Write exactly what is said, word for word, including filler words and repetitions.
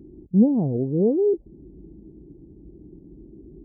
No, really?